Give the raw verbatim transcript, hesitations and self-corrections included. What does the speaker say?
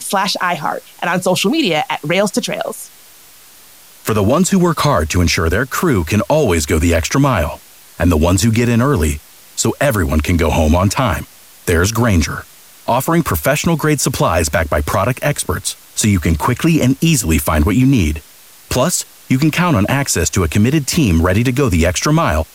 slash iHeart and on social media at Rails to Trails. For the ones who work hard to ensure their crew can always go the extra mile, and the ones who get in early so everyone can go home on time, there's Grainger, offering professional-grade supplies backed by product experts so you can quickly and easily find what you need. Plus, you can count on access to a committed team ready to go the extra mile